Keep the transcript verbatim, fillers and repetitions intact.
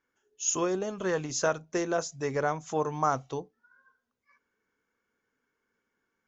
Suelen realizar telas de gran formato.